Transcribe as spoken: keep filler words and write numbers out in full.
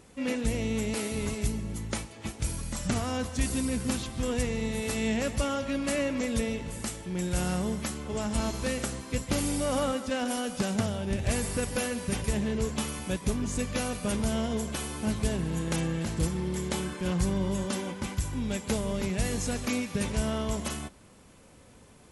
मिले हाँ जितनी खुशबुएं बाग में मिले मिलाओ वहाँ पे कि तुम हो जहाँ जहाँ रे ऐसे पैसे कह लूं मैं तुमसे क्या बनाऊं अगर तुम कहो मैं कोई ऐसा गीत गाऊं